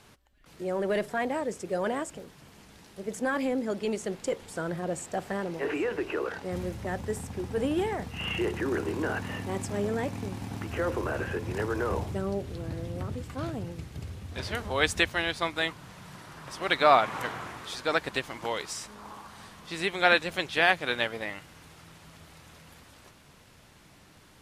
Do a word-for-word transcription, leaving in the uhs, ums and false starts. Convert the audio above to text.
The only way to find out is to go and ask him. If it's not him, he'll give you some tips on how to stuff animals. If he is the killer? Then we've got the scoop of the year. Shit, you're really nuts. That's why you like me. Be careful, Madison. You never know. Don't worry. I'll be fine. Is her voice different or something? I swear to God, her, she's got like a different voice. She's even got a different jacket and everything.